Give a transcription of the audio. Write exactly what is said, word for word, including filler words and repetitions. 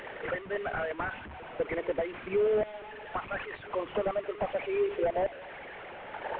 que venden además, porque en este país sí hubo pasajes con solamente el pasaje y se llamó